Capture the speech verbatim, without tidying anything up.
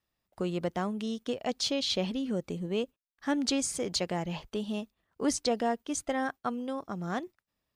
کو یہ بتاؤں گی کہ اچھے شہری ہوتے ہوئے ہم جس جگہ رہتے ہیں اس جگہ کس طرح امن و امان